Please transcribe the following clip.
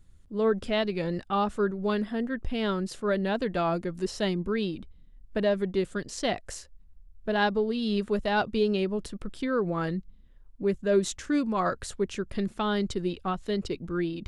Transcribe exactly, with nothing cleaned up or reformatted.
Lord Cadogan offered one hundred pounds for another dog of the same breed, but of a different sex. But I believe, without being able to procure one, with those true marks which are confined to the authentic breed.